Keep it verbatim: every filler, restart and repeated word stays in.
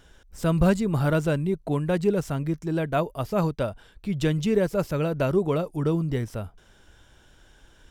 संभाजी महाराजांनी कोंडाजीला सांगितलेला डाव असा होता की जंजिऱ्याचा सगळा दारूगोळा उडवून द्यायचा.